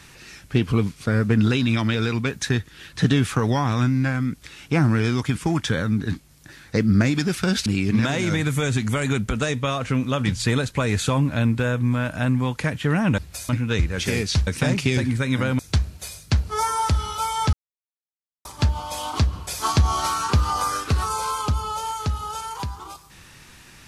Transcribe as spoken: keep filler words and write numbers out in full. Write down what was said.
people have uh, been leaning on me a little bit to, to do for a while, and um, yeah, I'm really looking forward to it. And it, it may be the first. You never may know. be the first. Very good. But Dave Bartram, lovely to see you. Let's play your song, and um, uh, and we'll catch you around. Indeed. Okay. Cheers. Okay. Thank you. Thank you. Thank you very much.